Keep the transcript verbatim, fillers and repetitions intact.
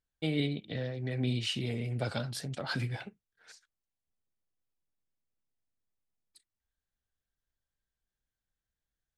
E eh, i miei amici e in vacanza in pratica.